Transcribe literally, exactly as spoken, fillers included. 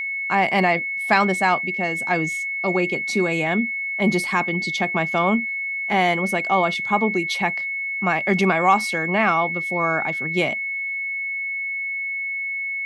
I and I found this out because I was awake at two a.m. and just happened to check my phone and was like, oh, I should probably check my or do my roster now before I forget.